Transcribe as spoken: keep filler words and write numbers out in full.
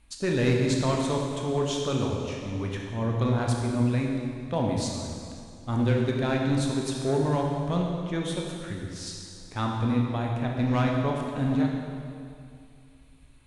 Still he starts off towards the lodge in which Coracle has been of late domiciled, under the guidance of its former occupant, Joseph Crease, accompanied by Captain Rycroft and Jack